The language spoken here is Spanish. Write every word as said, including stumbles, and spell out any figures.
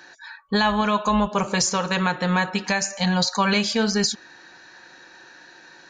Laboró como profesor de matemáticas en los colegios de su